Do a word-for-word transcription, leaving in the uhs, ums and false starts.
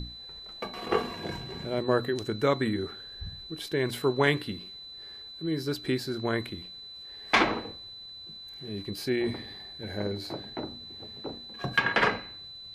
And I mark it with a W, which stands for wanky. That means this piece is wanky. And you can see it has